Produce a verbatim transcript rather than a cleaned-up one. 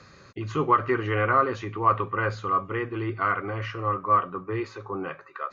Il suo quartier generale è situato presso la Bradley Air National Guard Base, Connecticut.